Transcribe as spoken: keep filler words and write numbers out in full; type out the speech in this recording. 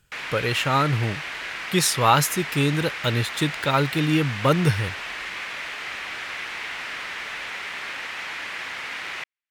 परेशान हूँ कि स्वास्थ्य केंद्र अनिश्चित काल के लिए बंद है।